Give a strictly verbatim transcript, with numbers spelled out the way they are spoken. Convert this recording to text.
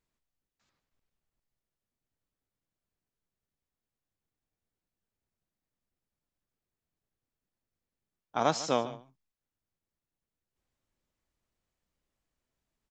알았어.